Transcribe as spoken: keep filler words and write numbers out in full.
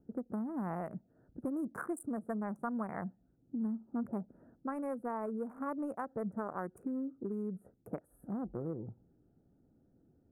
Look at that. But they need Christmas in there somewhere. No, okay. Mine is, uh, you had me up until our two leads kiss. Oh, boo.